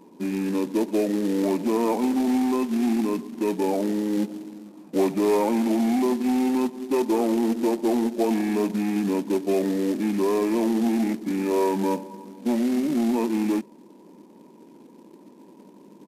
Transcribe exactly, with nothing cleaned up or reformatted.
كفروا وجاعل الذين اتبعوك وجاعل الذين اتبعوك فوق الذين كفروا إلى يوم القيامة ثم إليك